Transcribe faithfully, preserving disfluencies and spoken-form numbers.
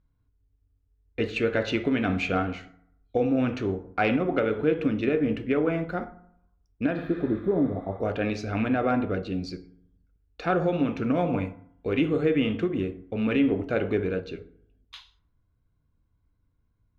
Ekicweka ky'ikumi na mushanju. Omuntu aine obugabe kwetungira ebintu bye wenka nari kubitunga akwatanise hamwe n'abandi bagyenzi be. Tariho omuntu n'omwe orihweho ebintu bye omu muringo gutari gw'ebiragiro.